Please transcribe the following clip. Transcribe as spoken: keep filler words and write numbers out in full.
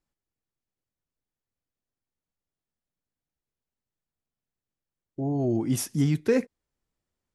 Uh, y, s- y ustedes